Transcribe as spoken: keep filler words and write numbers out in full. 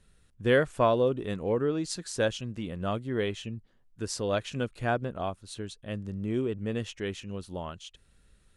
There followed in orderly succession the inauguration, the selection of cabinet officers, and the new administration was launched.